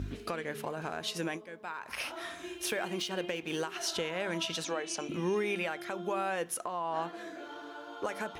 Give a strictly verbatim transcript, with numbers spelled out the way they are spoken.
you've got to go follow her. She's a man. Go back through. I think she had a baby last year, and she just wrote some really like her words are like her